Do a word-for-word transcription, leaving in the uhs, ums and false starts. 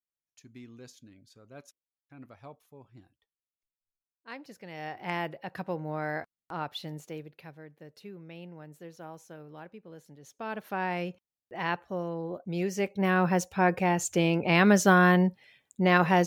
to be listening. So that's kind of a helpful hint. I'm just going to add a couple more options. David covered the two main ones. There's also a lot of people listen to Spotify. Apple Music now has podcasting. Amazon now has